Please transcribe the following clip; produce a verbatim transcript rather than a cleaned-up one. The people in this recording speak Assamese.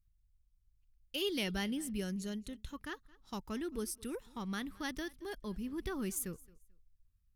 এই লেবানিজ ব্যঞ্জনটোত থকা সকলো বস্তুৰ সমান সোৱাদত মই অভিভূত হৈছোঁ।